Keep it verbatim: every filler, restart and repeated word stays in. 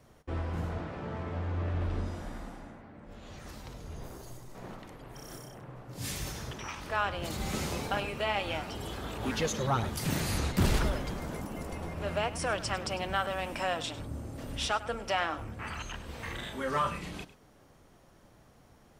Guardian, are you there yet? We just arrived. Good. The Vex are attempting another incursion. Shut them down. We're on it.